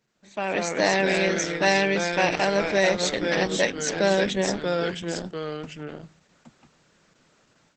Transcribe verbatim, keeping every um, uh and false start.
Forest areas varies by elevation and exposure.